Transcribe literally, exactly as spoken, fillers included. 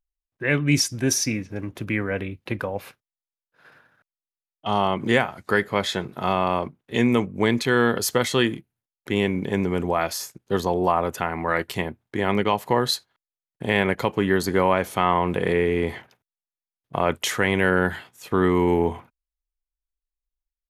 at least this season to be ready to golf? Um, yeah, great question. Uh, in the winter, especially being in the Midwest, there's a lot of time where I can't be on the golf course. And a couple years ago, I found a, a trainer through